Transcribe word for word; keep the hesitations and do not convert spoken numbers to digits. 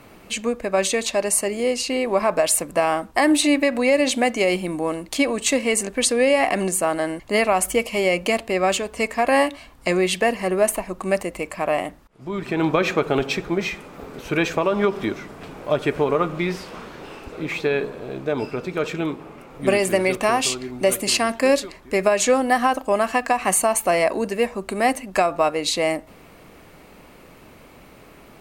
جبو پیواژیا چارەسەریە جی وها برسفدا ام جی به بویرج مدیای هم بون کی او چه هزل پرسویه ام نزانن لی راستیک هیا گر پیواژو تکاره اویج بر هلوست حکومت تکاره. Bu ülkenin başbakanı çıkmış süreç falan yok diyor. A K P olarak biz işte demokratik açılım Brez Demirtaş destnişan kir پیواژو نهاد قوناخکا حساس دایه او دوی حکومت گاو باویجه.